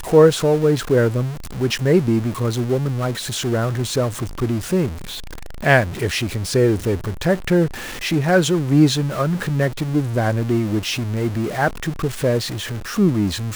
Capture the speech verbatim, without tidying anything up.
of course, always wear them, which may be because a woman likes to surround herself with pretty things. And if she can say that they protect her, she has a reason unconnected with vanity which she may be apt to profess is her true reason